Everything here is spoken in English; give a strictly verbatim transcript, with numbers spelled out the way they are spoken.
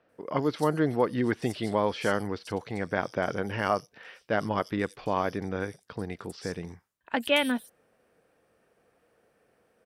I was wondering what you were thinking while Sharon was talking about that and how that might be applied in the clinical setting. Again, I